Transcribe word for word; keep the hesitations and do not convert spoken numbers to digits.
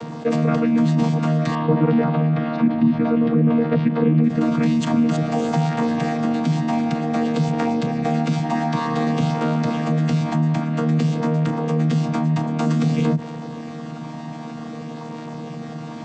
Це правильним словом. Поздравляю. Слідкуйте за новинами та підтримуйте українську музику.